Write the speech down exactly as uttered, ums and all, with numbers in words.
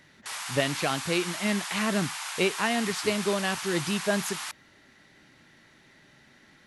Then Sean Payton and Adam. I understand going after a defensive